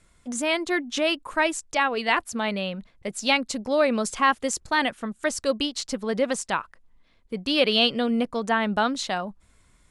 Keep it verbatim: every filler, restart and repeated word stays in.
Xander J. Christ Dowie, that's my name, that's yanked to glory most half this planet from Frisco Beach to Vladivostok. The deity ain't no nickel-dime bum show.